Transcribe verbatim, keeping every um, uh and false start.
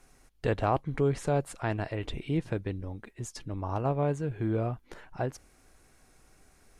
Der Datendurchsatz einer L T E-Verbindung ist normalerweise höher als